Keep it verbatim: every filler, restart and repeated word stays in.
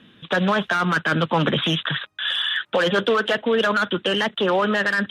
no estaba matando congresistas. Por eso tuve que acudir a una tutela que hoy me ha garantizado